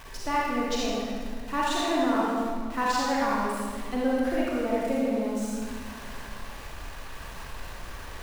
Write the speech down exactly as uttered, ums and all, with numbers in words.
Back in her chair, half shut her mouth, half shut her eyes, and looked critically at her fingernails.